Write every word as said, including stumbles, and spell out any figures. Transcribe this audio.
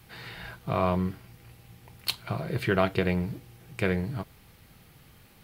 um, uh, if you're not getting getting